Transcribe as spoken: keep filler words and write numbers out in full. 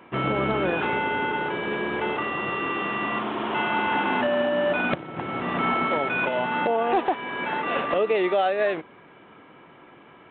好奇怪嘅。